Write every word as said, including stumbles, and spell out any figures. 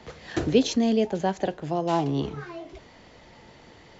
Вечное лето, завтрак в Алании.